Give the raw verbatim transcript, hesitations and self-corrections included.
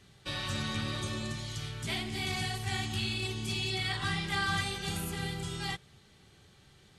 Denn er vergibt dir all deine Sünden.